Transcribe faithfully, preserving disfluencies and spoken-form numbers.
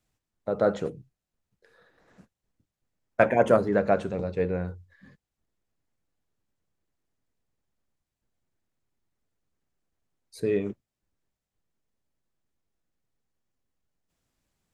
Tatacho. Tacacho, así, tacacho, tacacho. Ahí está. Sí.